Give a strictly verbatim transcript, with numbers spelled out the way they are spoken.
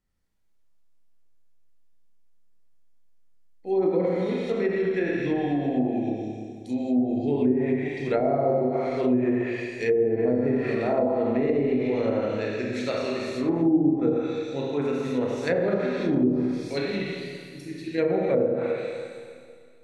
Pô, eu gosto muito também do, te- do, do rolê cultural, do rolê é, mais regional também, com a é, degustação de fruta, uma coisa assim, nossa, é, eu gosto de tudo. Pode se sentir bem à vontade.